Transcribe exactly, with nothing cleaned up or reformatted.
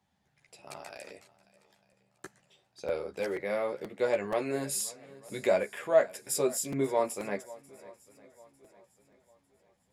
tie. So there we go. If we go ahead and run this, we got it correct. So let's move on to the next.